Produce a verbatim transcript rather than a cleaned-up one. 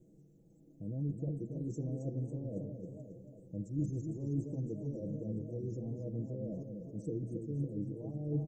And then we kept the days of unleavened bread. And Jesus rose from the dead on the days of unleavened bread. And so he became a live